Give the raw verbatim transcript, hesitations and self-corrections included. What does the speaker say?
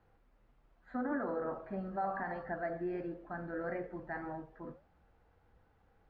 Sono loro che invocano i cavalieri quando lo reputano opportuno.